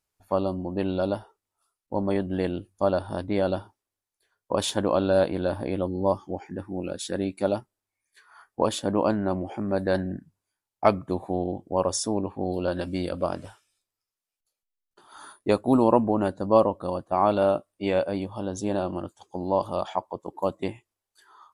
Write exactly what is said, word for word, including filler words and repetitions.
فلا مضل له وما يضلل فلا هادي له وأشهد أن لا إله إلا الله وحده لا شريك له وأشهد أن محمدا عبده ورسوله لا نبي بعده يقول ربنا تبارك وتعالى يا أيها الذين آمنوا اتقوا الله حق تقاته